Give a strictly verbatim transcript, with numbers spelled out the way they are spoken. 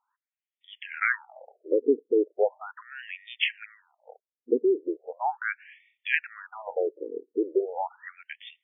Это стоит плохо, ничего не было. Это стоит плохо, поэтому я думал, что это было.